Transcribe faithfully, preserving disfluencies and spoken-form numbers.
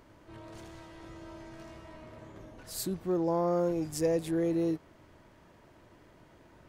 Super long, exaggerated.